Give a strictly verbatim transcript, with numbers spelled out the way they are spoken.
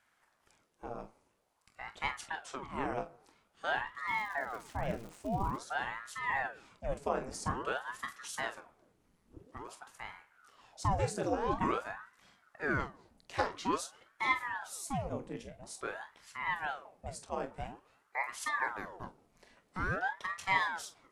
Uh, so here, uh, the three and the fours, you would find the sound of seven. So this little algorithm uh, catches every single digit is typing and counts